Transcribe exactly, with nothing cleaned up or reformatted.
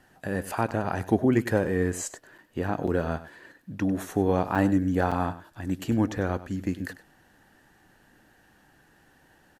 äh, Vater Alkoholiker ist, ja, oder du vor einem Jahr eine Chemotherapie wegen